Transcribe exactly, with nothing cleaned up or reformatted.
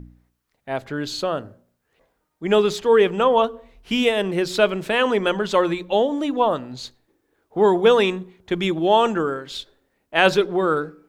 after his son. We know the story of Noah. He and his seven family members are the only ones who are willing to be wanderers, as it were,